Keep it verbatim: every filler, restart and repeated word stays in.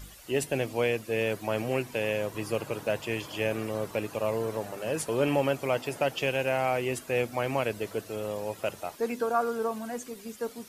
Este nevoie de mai multe resorturi de acest gen pe litoralul românesc. În momentul acesta cererea este mai mare decât oferta. Pe litoralul românesc există puțin